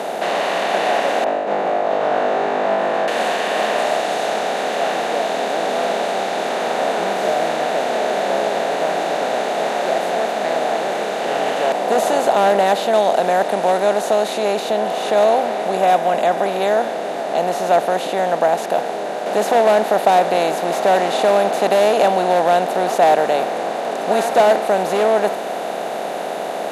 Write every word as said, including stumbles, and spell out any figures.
This is our National American Boar Goat Association show. We have one every year, and this is our first year in Nebraska. This will run for five days. We started showing today, and we will run through Saturday. We start from zero to